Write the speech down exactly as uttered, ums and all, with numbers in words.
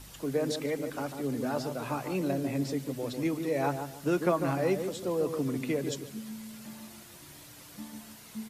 skulle være en skabende kraft i universet, der har en eller anden hensigt med vores liv, det er, vedkommende har ikke forstået at kommunikere det.